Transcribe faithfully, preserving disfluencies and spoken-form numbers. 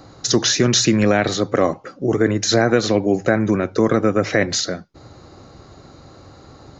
Construccions similars a prop, organitzades al voltant d'una torre de defensa.